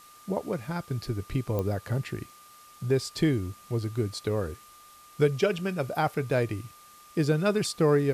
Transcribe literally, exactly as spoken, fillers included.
What would happen to the people of that country? This, too, was a good story. The Judgment of Aphrodite is another story